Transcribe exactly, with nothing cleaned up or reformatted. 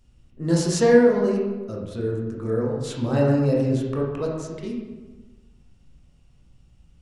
Necessarily, observed the girl, smiling at his perplexity.